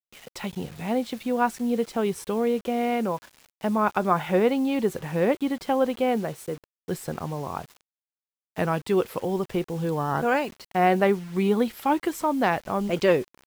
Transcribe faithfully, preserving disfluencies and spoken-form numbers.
taking advantage of you, asking you to tell your story again? Or am I, am I hurting you? Does it hurt you to tell it again? They said, listen, I'm alive. And I do it for all the people who aren't. Correct. And they really focus on that. On They do.